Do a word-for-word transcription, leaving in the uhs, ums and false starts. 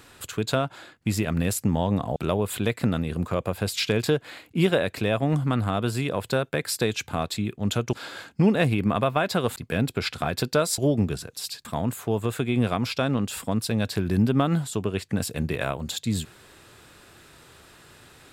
Auf Twitter, wie sie am nächsten Morgen auch blaue Flecken an ihrem Körper feststellte. Ihre Erklärung, man habe sie auf der Backstage-Party unter Drogen. Nun erheben aber weitere. Die Band bestreitet das Drogengesetz. Frauenvorwürfe gegen Rammstein und Frontsänger Till Lindemann, so berichten es N D R und die Süd.